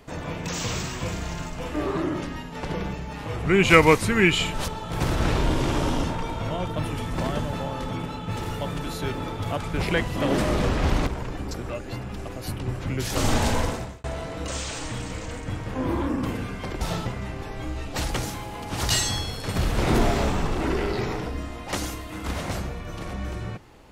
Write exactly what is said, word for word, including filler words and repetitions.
Bin ich aber ziemlich... Ja, kannst du nicht rein, aber noch ein bisschen abgeschleckt. Da hast du Glück.